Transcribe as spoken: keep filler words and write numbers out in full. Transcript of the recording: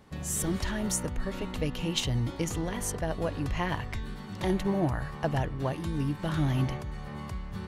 Sometimes the perfect vacation is less about what you pack and more about what you leave behind.